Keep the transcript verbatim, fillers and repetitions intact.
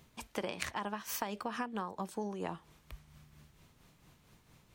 Edrych ar fathau gwahanol o fwlio.